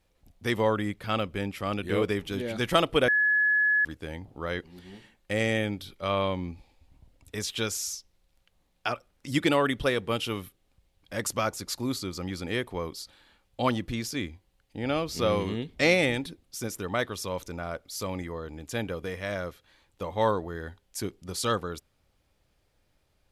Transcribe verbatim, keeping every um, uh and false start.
they've already kind of been trying to do yep. it. They've just yeah. they're trying to put everything right, mm-hmm. and um, it's just I, you can already play a bunch of Xbox exclusives. I'm using air quotes on your P C. You know, so mm-hmm. and since they're Microsoft and not Sony or Nintendo, they have the hardware to the servers.